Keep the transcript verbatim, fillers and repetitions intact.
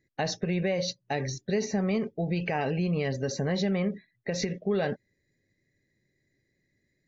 Es prohibeix expressament ubicar línies de sanejament que circulen